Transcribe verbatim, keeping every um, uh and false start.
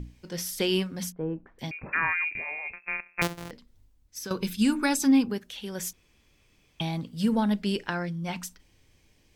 the same mistakes. And so if you resonate with Kayla and you want to be our next